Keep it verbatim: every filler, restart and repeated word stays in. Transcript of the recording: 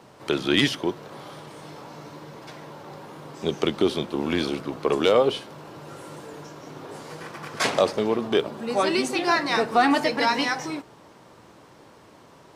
за изход, непрекъснато влизаш да управляваш, аз не го разбирам. Влиза ли сега някой? Какво имате предвид?